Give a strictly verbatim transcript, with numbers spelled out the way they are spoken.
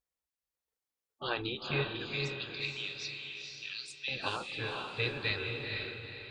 I need you to be genius. Help me out to win them.